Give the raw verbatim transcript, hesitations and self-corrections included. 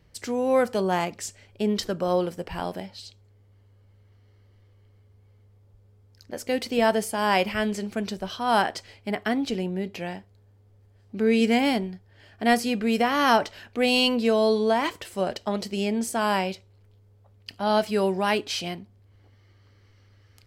draw of the legs into the bowl of the pelvis. Let's go to the other side, hands in front of the heart in Anjali Mudra. Breathe in, and as you breathe out, bring your left foot onto the inside of your right shin.